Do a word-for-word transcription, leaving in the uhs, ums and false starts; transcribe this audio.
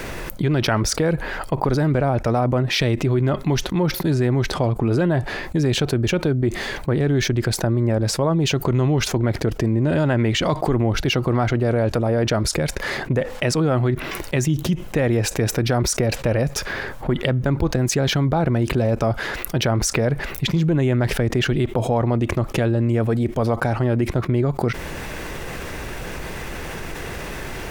jön a jumpscare, akkor az ember általában sejti, hogy na most, most, ezért most halkul a zene, ezért stb. stb. Vagy erősödik, aztán mindjárt lesz valami, és akkor na most fog megtörténni, na nem mégis, akkor most, és akkor másodjára eltalálja a jumpscare-t. De ez olyan, hogy ez így kiterjeszti ezt a jumpscare teret, hogy ebben potenciálisan bármelyik lehet a, a jumpscare, és nincs benne ilyen megfejtés, hogy épp a harmadiknak kell lennie, vagy épp az akárhanyadiknak, még akkor